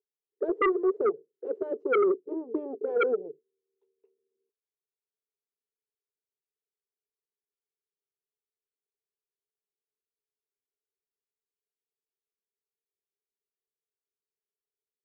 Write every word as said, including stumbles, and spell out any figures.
Ƙasar Masar ƙasa ce mai ɗimbin tarihi.